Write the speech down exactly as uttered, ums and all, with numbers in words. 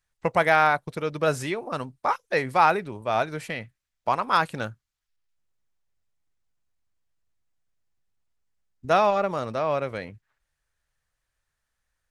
Propagar a cultura do Brasil, mano, pá, velho, válido, válido, Shen. Pau na máquina. Da hora, mano, da hora, velho.